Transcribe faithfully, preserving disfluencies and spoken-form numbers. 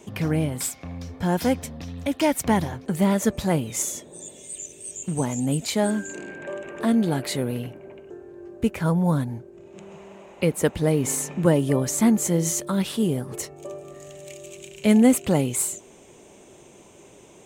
Careers. Perfect? It gets better. There's a place where nature and luxury become one. It's a place where your senses are healed. In this place,